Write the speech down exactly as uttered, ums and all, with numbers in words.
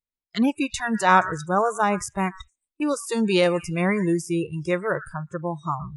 And if he turns out as well as I expect, he will soon be able to marry Lucy and give her a comfortable home.